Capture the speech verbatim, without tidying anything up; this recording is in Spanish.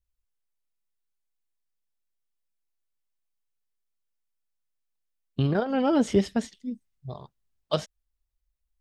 No, no, no, sí es fácil. No. O